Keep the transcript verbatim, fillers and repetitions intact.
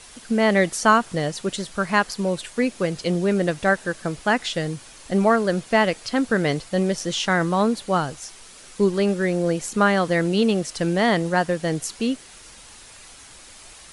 Mannered softness, which is perhaps most frequent in women of darker complexion and more lymphatic temperament than Missus Charmant's was, who lingeringly smile their meanings to men rather than speak